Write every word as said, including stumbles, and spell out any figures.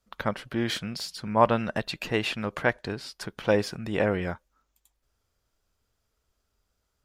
contributions to modern educational practice took place in the area.